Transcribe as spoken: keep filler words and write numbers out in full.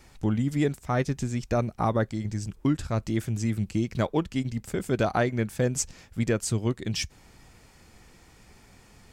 Bolivien fightete sich dann aber gegen diesen ultra-defensiven Gegner und gegen die Pfiffe der eigenen Fans wieder zurück ins Spiel.